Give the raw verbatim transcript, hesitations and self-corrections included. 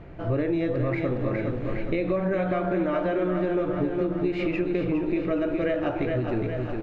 ধরে নিয়ে ধর্ষণ করেন। এই ঘটনা কাউকে না জানানোর জন্য ভুক্তভোগী শিশুকে হুমকি প্রদান করে আতিক হুজুর।